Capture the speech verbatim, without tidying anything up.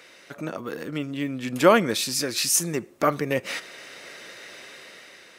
No, but I mean, you're enjoying this. She's she's sitting there bumping her.